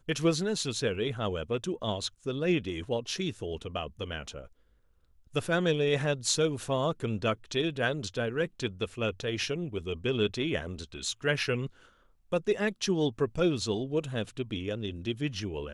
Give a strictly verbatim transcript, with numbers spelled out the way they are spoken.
It was necessary, however, to ask the lady what she thought about the matter. The family had so far conducted and directed the flirtation with ability and discretion, but the actual proposal would have to be an individual